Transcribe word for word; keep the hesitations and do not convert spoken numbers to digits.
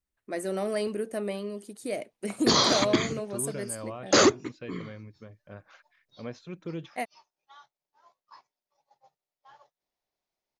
Mas eu não lembro também o que que é. Então, não vou saber te explicar. Né? Eu acho, não sei também muito bem. É, é uma estrutura de... É.